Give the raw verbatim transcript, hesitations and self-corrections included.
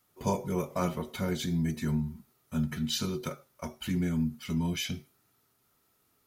a popular advertising medium and considered it a premium promotion.